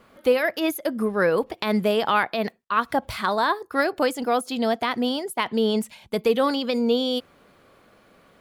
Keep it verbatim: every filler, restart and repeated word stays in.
There is a group, and they are an a cappella group. Boys and girls, do you know what that means? That means that they don't even need